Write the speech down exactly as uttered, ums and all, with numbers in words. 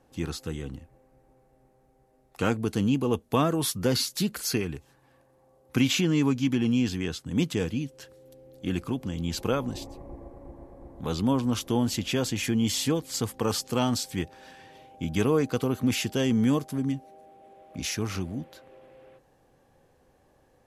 и расстояния. Как бы то ни было, парус достиг цели. Причина его гибели неизвестна. Метеорит или крупная неисправность. Возможно, что он сейчас еще несется в пространстве, и герои, которых мы считаем мертвыми, еще живут.